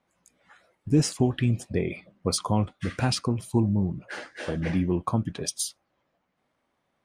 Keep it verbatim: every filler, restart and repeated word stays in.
This fourteenth day was called the Paschal full moon by medieval computists.